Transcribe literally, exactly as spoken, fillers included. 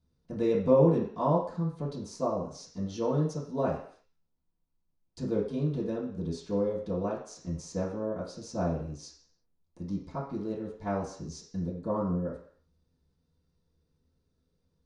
and they abode in all comfort and solace and joyance of life, till there came to them the destroyer of delights and severer of societies, the depopulator of palaces and the garnerer